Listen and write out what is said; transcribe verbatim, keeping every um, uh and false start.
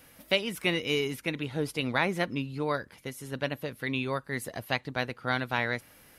Faye is going to is going to be hosting Rise Up New York. This is a benefit for New Yorkers affected by the coronavirus.